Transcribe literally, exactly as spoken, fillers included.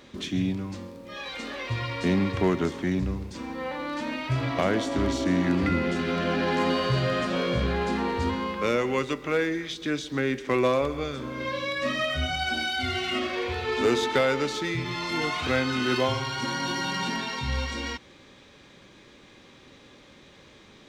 Chino, in Portofino, I still see you. There was a place just made for lovers, the sky, the sea, a friendly bar.